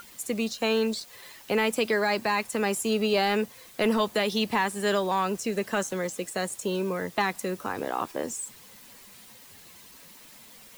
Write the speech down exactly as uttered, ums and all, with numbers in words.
to be changed, and I take it right back to my C V M and hope that he passes it along to the customer success team or back to the climate office.